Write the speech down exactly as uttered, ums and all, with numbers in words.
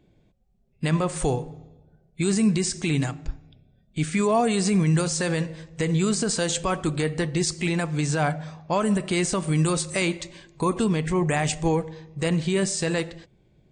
Number four. Using disk cleanup. If you are using Windows seven, then use the search bar to get the disk cleanup wizard, or in the case of Windows eight, go to Metro dashboard, then here select